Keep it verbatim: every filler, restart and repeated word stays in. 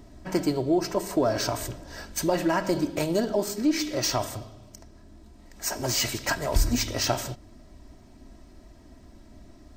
Hat er den Rohstoff vorher erschaffen? Zum Beispiel hat er die Engel aus Licht erschaffen. Da sagt man sich, wie kann er aus Licht erschaffen?